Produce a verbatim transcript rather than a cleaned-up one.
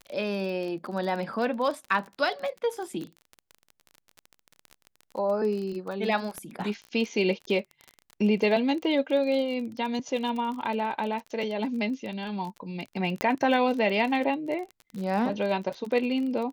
eh, como la mejor voz actualmente, eso sí, Hoy, de igual la música. difícil, es que literalmente yo creo que ya mencionamos a la, a la estrella, las mencionamos. Me, me encanta la voz de Ariana Grande, ¿Ya? otro que canta súper lindo.